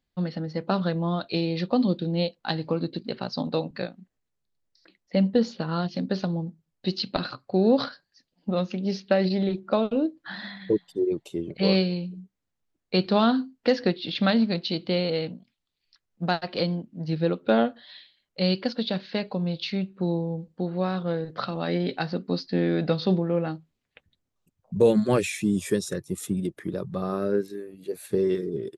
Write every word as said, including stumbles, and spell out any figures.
Non, mais ça me sert pas vraiment et je compte retourner à l'école de toutes les façons. Donc, euh, c'est un peu ça, c'est un peu ça mon petit parcours dans ce qui s'agit de l'école. Ok, ok, je vois. Et, et toi, qu'est-ce que tu, j'imagine que tu étais back-end developer et qu'est-ce que tu as fait comme étude pour pouvoir euh, travailler à ce poste, dans ce boulot-là? Bon, moi, je suis, je suis un scientifique depuis la base. J'ai fait